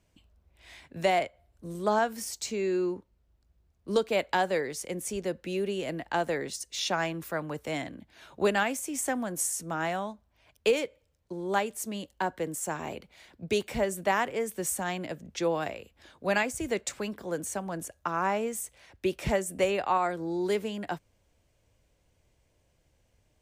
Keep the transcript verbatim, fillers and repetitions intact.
that loves to look at others and see the beauty in others shine from within. When I see someone smile, it lights me up inside, because that is the sign of joy. When I see the twinkle in someone's eyes because they are living a